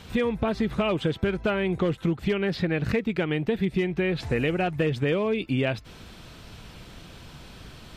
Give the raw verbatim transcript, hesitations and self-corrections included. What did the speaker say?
Passive House, experta en construcciones energéticamente eficientes, celebra desde hoy y hasta